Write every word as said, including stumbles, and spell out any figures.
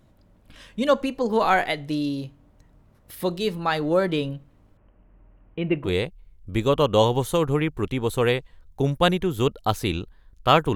You know, people who are at the, forgive my wording, in the বিগত দহ বছৰ ধৰি প্ৰতি বছৰে কোম্পানীটো য'ত আছিল তাৰ